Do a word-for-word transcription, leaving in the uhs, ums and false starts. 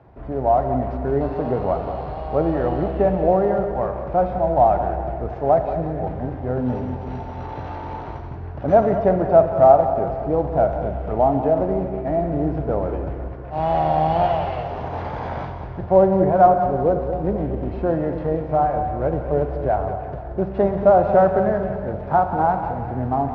If you're logging experience, a good one. Whether you're a weekend warrior or a professional logger, the selection will meet your needs. And every TimberTough product is field tested for longevity and usability. Before you head out to the woods, you need to be sure your chainsaw is ready for its job. This chainsaw sharpener is top-notch and can be mounted